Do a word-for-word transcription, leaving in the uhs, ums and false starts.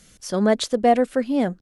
So much the better for him.